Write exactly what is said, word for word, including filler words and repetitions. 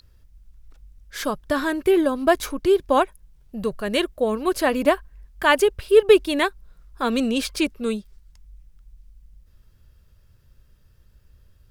সপ্তাহান্তের লম্বা ছুটির পর দোকানের কর্মচারীরা কাজে ফিরবে কিনা আমি নিশ্চিত নই।